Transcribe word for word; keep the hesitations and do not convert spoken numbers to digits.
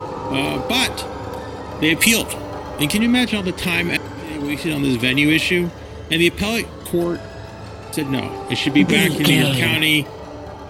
Uh, but they appealed. And can you imagine all the time they wasted on this venue issue? And the appellate court said no. It should be back in New York County.